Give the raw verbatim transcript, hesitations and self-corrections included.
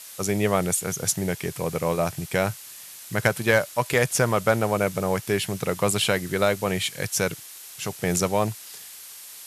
azért nyilván ezt, ezt, ezt mind a két oldalról látni kell. Meg hát ugye, aki egyszer már benne van ebben, ahogy te is mondtad, a gazdasági világban, és egyszer sok pénze van,